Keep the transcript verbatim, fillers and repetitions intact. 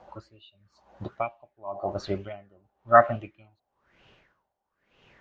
acquisitions, the PopCap logo was rebranded, dropping the game's